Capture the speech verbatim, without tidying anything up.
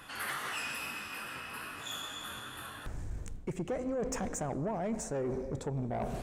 If you get your attacks out wide, so we're talking about